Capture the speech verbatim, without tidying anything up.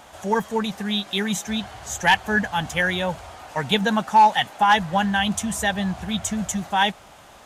four forty-three Erie Street, Stratford, Ontario, or give them a call at five one nine two seven, three two two five.